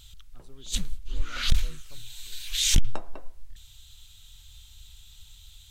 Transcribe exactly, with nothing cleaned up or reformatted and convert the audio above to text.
As a result, we are lying very comfortably.